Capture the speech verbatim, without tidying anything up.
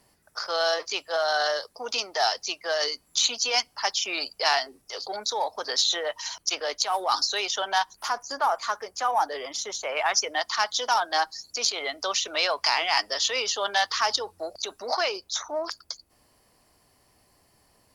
和这个固定的这个区间他去呃工作或者是这个交往，所以说呢他知道他跟交往的人是谁，而且呢他知道呢这些人都是没有感染的，所以说呢他就不就不会出